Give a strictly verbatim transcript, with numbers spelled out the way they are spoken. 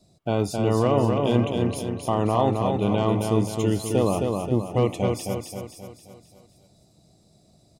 As Nerone enters, Arnalta denounces Drusilla, who protests.